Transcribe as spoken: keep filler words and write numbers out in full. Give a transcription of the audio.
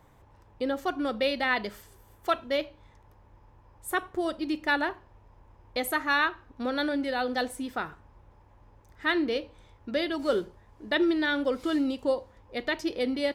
ina fotno beydade fodde sappo ɗiɗi kala e saha mo nanodiral ngal siifa hande beydogol damminagol tolni ko e tati e nder